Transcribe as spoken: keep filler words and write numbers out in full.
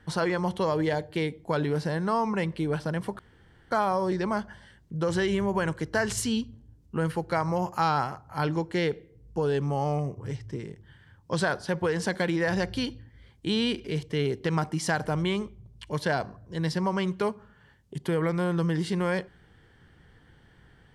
No sabíamos todavía qué, cuál iba a ser el nombre, en qué iba a estar enfocado y demás. Entonces dijimos, bueno, ¿qué tal si lo enfocamos a algo que podemos, este, o sea, se pueden sacar ideas de aquí y este, tematizar también? O sea, en ese momento, estoy hablando del dos mil diecinueve,